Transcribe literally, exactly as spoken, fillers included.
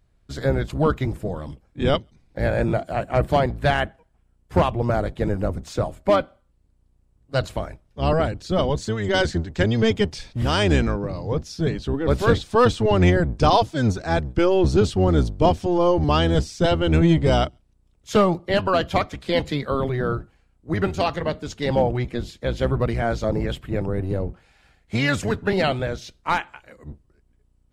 and it's working for him. Yep. And, and I, I find that problematic in and of itself. But that's fine. All right, so let's see what you guys can do. Can you make it nine in a row? Let's see. So we're going to first see. first one here, Dolphins at Bills. This one is Buffalo minus seven. Who you got? So, Amber, I talked to Canty earlier. We've been talking about this game all week, as as everybody has on E S P N Radio. He is with me on this. I